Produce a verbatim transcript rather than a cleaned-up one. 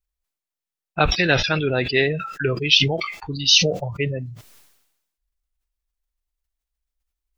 Après la fin de la guerre, le régiment prit position en Rhénanie.